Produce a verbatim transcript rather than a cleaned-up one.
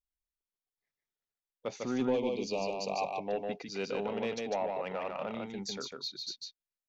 The three-level design is optimal because it eliminates wobbling on uneven surfaces.